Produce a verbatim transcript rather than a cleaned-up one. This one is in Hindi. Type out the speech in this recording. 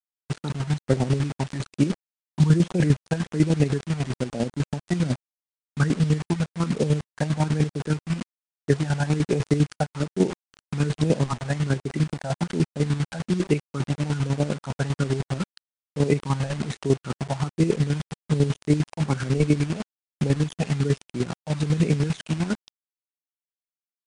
कर रहा है पढ़ाने की कोशिश की, मुझे उसका रिजल्ट कई बार नेगेटिव में रिजल्ट आया। तो समझेगा भाई मेरे को मतलब कई बार मैंने सोचा कि जैसे हमारे एक सेल्स का था तो मैं उसमें ऑनलाइन मार्केटिंग कर रहा था। तो उस टाइम में था कि एक पर्टिकुलर हमारा कंपनी का वो था तो एक ऑनलाइन स्टोर था, तो वहाँ पे मैं सेल्स को बढ़ाने के लिए मैंने उसमें इन्वेस्ट किया। और जब मैंने इन्वेस्ट किया